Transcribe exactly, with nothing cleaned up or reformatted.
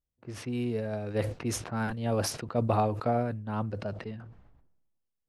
किसी अ, व्यक्ति, स्थान या वस्तु का भाव का नाम बताते हैं।